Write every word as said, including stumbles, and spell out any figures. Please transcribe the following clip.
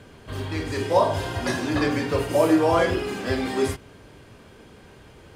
We take the pot with a little bit of olive oil and we